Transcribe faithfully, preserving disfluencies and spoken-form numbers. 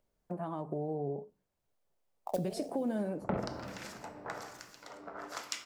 당하고 멕시코는